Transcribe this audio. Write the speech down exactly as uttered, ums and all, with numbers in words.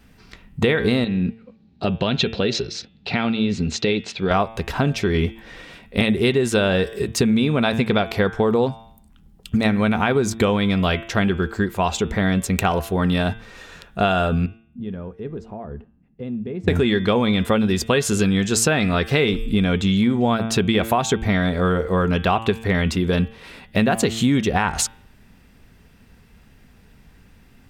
they're in a bunch of places, counties and states throughout the country. And it is a, to me, when I think about Care Portal, man, when I was going and like trying to recruit foster parents in California, um, you know, it was hard. And basically you're going in front of these places and you're just saying like, hey, you know, do you want to be a foster parent or, or an adoptive parent even? And that's a huge ask.